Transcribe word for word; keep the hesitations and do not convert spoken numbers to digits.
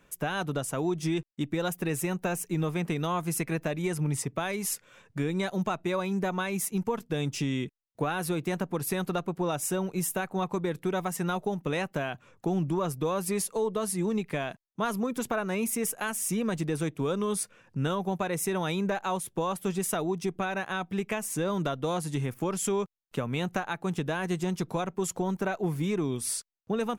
Estado da Saúde e pelas trezentas e noventa e nove secretarias municipais, ganha um papel ainda mais importante. Quase oitenta por cento da população está com a cobertura vacinal completa, com duas doses ou dose única, mas muitos paranaenses acima de dezoito anos não compareceram ainda aos postos de saúde para a aplicação da dose de reforço, que aumenta a quantidade de anticorpos contra o vírus. Um levantamento